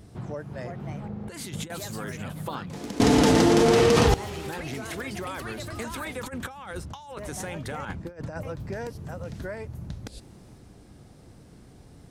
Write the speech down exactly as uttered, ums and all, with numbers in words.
Coordinate. Coordinate. This is Jeff's, Jeff's version of fun. Managing three drivers in three different cars all at the same time. Good, that looked good. That looked great.